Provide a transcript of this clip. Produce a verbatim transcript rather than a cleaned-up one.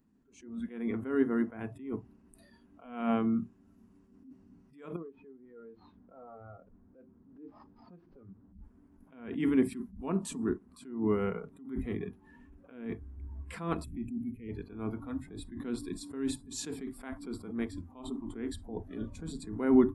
She was getting a very, very bad deal. Um, the other issue here is uh, that this system, uh, even if you want to re- to uh, duplicate it, uh, can't be duplicated in other countries because it's very specific factors that makes it possible to export the electricity. Where would